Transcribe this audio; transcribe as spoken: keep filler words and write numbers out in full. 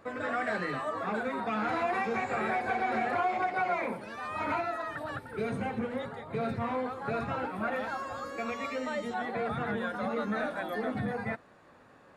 न डाले आप लोग बाहर व्यवस्था व्यवस्थाओं व्यवस्था हमारे कमेटी के जितनी व्यवस्था